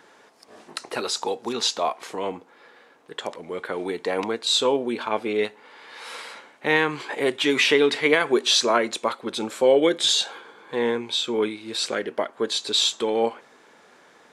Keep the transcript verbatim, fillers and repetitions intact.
telescope, we'll start from the top and work our way downwards. So we have a, um, a dew shield here which slides backwards and forwards. Um, so you slide it backwards to store